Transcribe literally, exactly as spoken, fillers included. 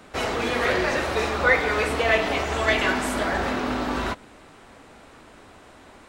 When you're right by the food court, you always get, I can't feel right now, I'm starving.